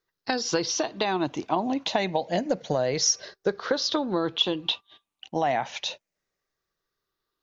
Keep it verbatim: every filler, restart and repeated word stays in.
As they sat down at the only table in the place, the crystal merchant laughed.